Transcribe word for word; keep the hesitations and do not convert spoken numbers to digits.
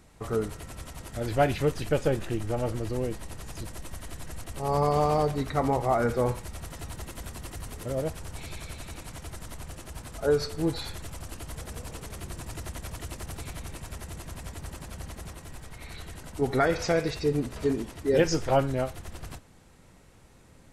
Okay. Also ich meine, ich würde es nicht besser hinkriegen, sagen wir es mal so. Ich, ah, die Kamera, Alter. Warte, warte. Alles gut. Nur gleichzeitig den... den jetzt, jetzt ist dran, ja.